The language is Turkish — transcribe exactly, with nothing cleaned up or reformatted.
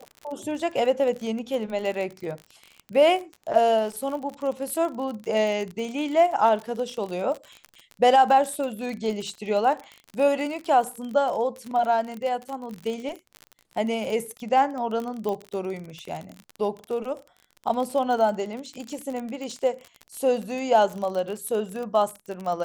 oluşturacak. Evet evet, yeni kelimeler ekliyor. Ve e, sonra bu profesör bu e, deliyle arkadaş oluyor. Beraber sözlüğü geliştiriyorlar. Ve öğreniyor ki aslında o tımarhanede yatan o deli hani eskiden oranın doktoruymuş yani. Doktoru ama sonradan deliymiş. İkisinin bir işte sözlüğü yazmaları, sözlüğü bastırmaları.